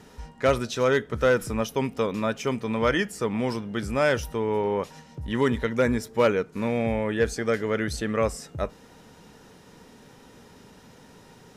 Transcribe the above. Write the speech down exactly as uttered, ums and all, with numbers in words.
каждый человек пытается на чем-то на чем-то навариться, может быть, зная, что его никогда не спалят. Но я всегда говорю семь раз от